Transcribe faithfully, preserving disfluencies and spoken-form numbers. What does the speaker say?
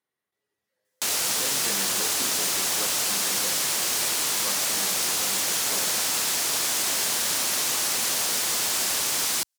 Benjamin repeated the question again, but in an uneasy tone.